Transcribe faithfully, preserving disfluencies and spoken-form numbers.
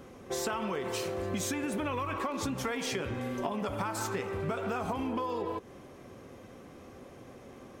Sandwich. You see, there's been a lot of concentration on the pasty, but the humble